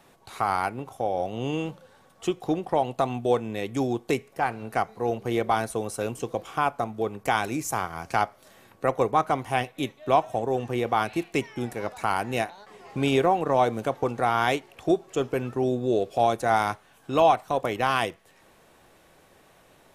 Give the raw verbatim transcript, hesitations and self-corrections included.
ฐานของชุดคุ้มครองตำบลเนี่ยอยู่ติดกันกับโรงพยาบาลส่งเสริมสุขภาพตำบลกาลิสาครับปรากฏว่ากำแพงอิฐบล็อกของโรงพยาบาลที่ติดอยู่กับฐานเนี่ยมีร่องรอยเหมือนกับคนร้ายทุบจนเป็นรูโหว่พอจะลอดเข้าไปได้